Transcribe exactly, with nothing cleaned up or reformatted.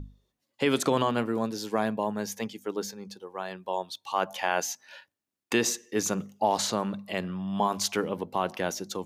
Hey, what's going on, everyone? This is Ryan Balmes. Thank you for listening to the Ryan Balmes podcast. This is an awesome and monster of a podcast. It's over